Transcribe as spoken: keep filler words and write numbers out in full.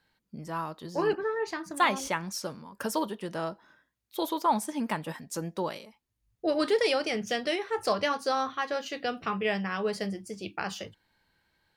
你知道，就是我也不知道在想什么在想什么，可是我就觉得做出这种事情感觉很针对耶。我我觉得有点针对，因为他走掉之后他就去跟旁边人拿卫生纸自己把水